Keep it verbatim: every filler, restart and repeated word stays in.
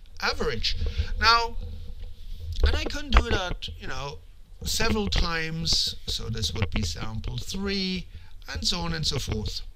average. Now, and I can do that, you know, several times. So this would be sample three, and so on and so forth.